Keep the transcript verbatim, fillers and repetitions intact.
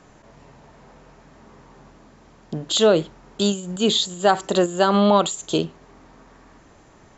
джой пиздишь завтра заморский